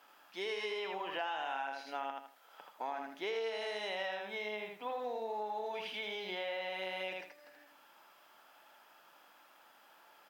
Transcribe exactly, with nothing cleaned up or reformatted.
Qui ужасно, он кем души